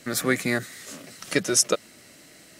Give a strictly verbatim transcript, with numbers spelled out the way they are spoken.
this weekend. Get this stuff.